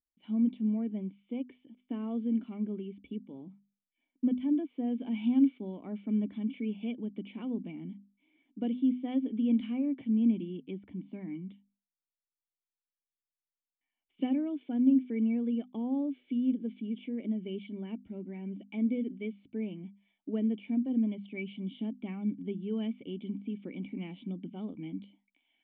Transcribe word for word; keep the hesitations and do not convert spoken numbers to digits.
It's home to more than six thousand Congolese people. Matunda says a handful are from the country hit with the travel ban, but he says the entire community is concerned. Federal funding for nearly all Feed the Future Innovation Lab programs ended this spring when the Trump administration shut down the U S Agency for International Development.